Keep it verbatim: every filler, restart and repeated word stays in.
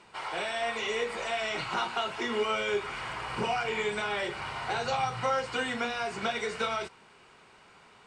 And it's a Hollywood party tonight as our first three masked megastars